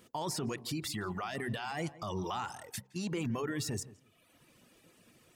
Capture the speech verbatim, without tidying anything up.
Also what keeps your ride or die alive. eBay Motors has...